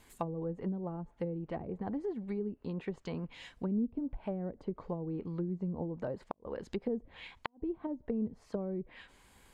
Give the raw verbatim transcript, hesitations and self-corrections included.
followers in the last thirty days. Now this is really interesting when you compare it to Chloe losing all of those followers, because Abby has been so